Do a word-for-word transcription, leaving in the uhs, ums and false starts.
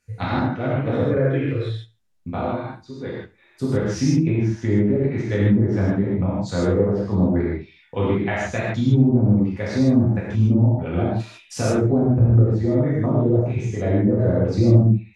Ajá, claro, y son claro. gratuitos. Va, va, súper, súper. Sí, este, fíjate que estaría interesante, ¿no? Saber ahora sí como de, oye, hasta aquí hubo una modificación, hasta aquí no, ¿verdad? Saber cuántas versiones, ¿no? Lleva este, la vida de la versión